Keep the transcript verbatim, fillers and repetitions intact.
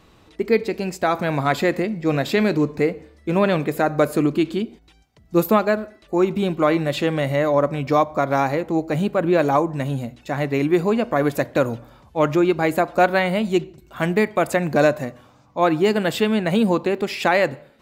Ticket checking staff में महाशय थे जो नशे में धुत थे, इन्होंने उनके साथ बदसलूकी की। दोस्तों, अगर कोई भी एम्प्लॉई नशे में है और अपनी जॉब कर रहा है तो वो कहीं पर भी अलाउड नहीं है, चाहे रेलवे हो या प्राइवेट सेक्टर हो। और जो ये भाई साहब कर रहे हैं ये हंड्रेड परसेंट गलत है। और ये अगर नशे में नहीं होते तो शायद